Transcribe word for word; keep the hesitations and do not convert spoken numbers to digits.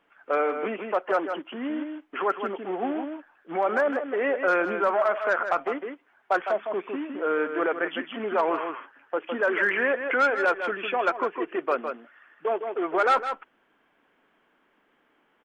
euh, Brice Patern Kitty, Joachim Ourou, moi-même, et euh, nous avons un frère abbé, Alphonse Cossy, euh, de la Belgique, qui nous a rejoints, parce qu'il a jugé que la solution, la cause était bonne. Donc euh, voilà.